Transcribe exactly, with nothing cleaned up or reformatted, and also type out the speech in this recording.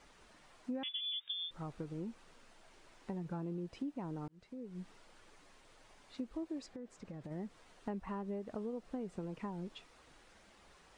You asked properly. And I've got a new tea gown on, too. She pulled her skirts together and patted a little place on the couch.